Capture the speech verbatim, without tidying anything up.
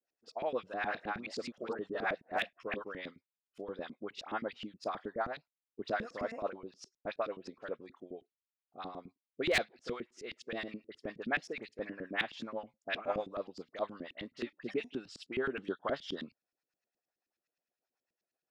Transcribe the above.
all of that, and we supported that that program for them, which I'm a huge soccer guy, which I okay. so I thought it was I thought it was incredibly cool. Um, but yeah, so it's it's been it's been domestic, it's been international at wow. all levels of government. And to, to get to the spirit of your question,